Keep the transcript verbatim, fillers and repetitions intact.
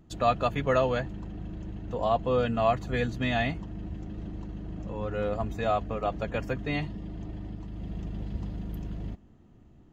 Stock काफ़ी पड़ा हुआ है, तो आप नॉर्थ वेल्स में आएँ और हमसे आप रब्ता कर सकते हैं।